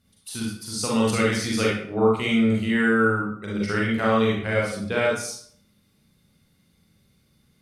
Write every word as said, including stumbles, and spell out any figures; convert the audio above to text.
to, to someone. So I guess he's like working here in the trading colony and pay off some debts.